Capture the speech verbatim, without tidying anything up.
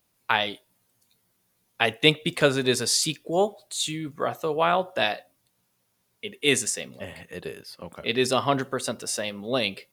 I I think because it is a sequel to Breath of the Wild that it is the same link. It is. Okay. It is one hundred percent the same link.